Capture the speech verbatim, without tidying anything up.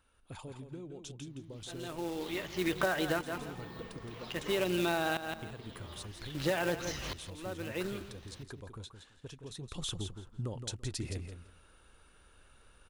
I hardly know what to do with myself. أنه يأتي بقاعدة كثيرا ما جعلت طلاب العلم that it was impossible not to pity him.